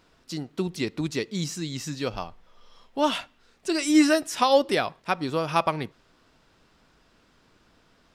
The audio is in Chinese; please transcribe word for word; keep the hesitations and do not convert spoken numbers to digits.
进督解督解，意思意思就好。哇，这个医生超屌，他比如说他帮你